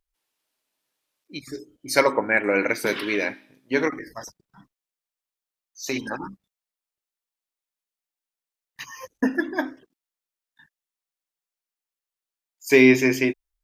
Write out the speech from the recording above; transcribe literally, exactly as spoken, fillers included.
Y, su- y solo comerlo el resto de tu vida. Yo creo que es fácil. Sí, ¿no? Sí, sí, sí.